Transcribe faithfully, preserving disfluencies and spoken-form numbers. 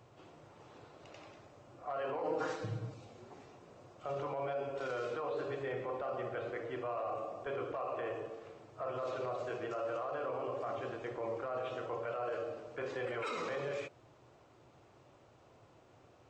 are loc într-un moment deosebit de important din perspectiva, pe de-o parte, a relației noastre bilaterale, româno-franceze de cooperare și de cooperare pe teme europene.